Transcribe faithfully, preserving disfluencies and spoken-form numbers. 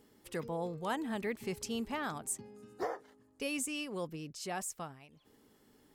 comfortable one hundred fifteen pounds. Daisy will be just fine.